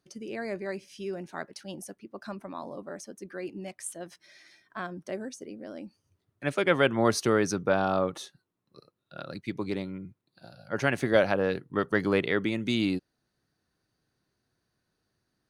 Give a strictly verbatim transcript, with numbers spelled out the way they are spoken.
to the area very few and far between. So people come from all over. So it's a great mix of um, diversity, really. And I feel like I've read more stories about uh, like people getting uh, or trying to figure out how to re- regulate Airbnb.